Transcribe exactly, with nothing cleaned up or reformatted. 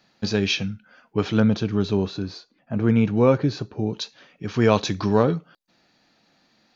organization with limited resources, and we need worker support if we are to grow